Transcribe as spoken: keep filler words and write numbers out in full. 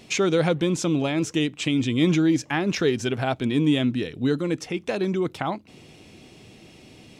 Sure, there have been some landscape-changing injuries and trades that have happened in the N B A. We are going to take that into account.